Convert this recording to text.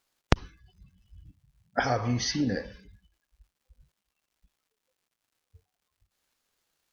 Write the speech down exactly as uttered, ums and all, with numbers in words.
Have you seen it?